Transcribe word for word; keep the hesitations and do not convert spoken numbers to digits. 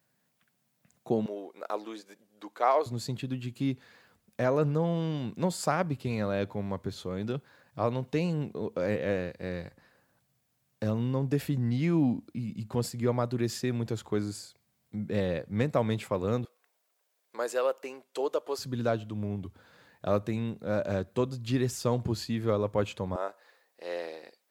como a luz do caos, no sentido de que ela não, não sabe quem ela é como uma pessoa ainda. Ela não tem... É, é, é, ela não definiu e, e conseguiu amadurecer muitas coisas é, mentalmente falando, mas ela tem toda a possibilidade do mundo. Ela tem é, é, toda a direção possível ela pode tomar. É,